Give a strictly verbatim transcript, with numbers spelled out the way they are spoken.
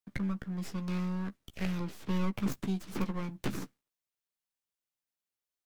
como comisionado a Alfredo Castillo Cervantes.